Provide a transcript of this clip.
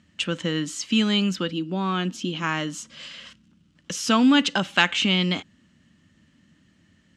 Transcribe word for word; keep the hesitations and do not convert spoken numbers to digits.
with his feelings, what he wants. He has so much affection